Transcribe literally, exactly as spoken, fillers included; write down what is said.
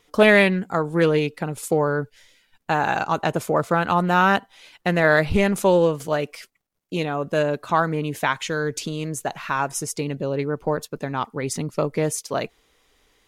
McLaren are really kind of for uh, at the forefront on that. And there are a handful of like, you know, the car manufacturer teams that have sustainability reports, but they're not racing focused. Like